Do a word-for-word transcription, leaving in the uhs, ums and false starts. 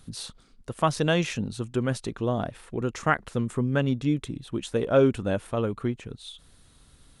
the fascinations of domestic life would attract them from many duties which they owe to their fellow creatures.